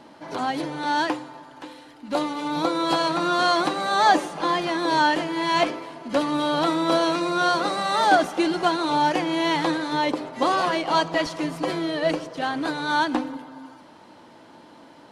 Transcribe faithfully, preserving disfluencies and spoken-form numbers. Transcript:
ayar dost ayar dost Gülbare vay ateş gözlük cananım